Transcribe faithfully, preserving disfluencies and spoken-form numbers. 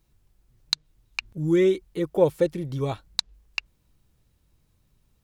Uwei eko fetri diwa.